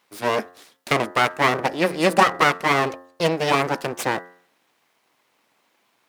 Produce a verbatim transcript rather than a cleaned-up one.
the kind of background, but you've, you've got background in the Anglican Church.